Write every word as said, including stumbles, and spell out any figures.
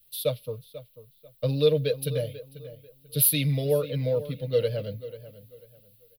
suffer, suffer, suffer a little bit today to see more and more people go to heaven.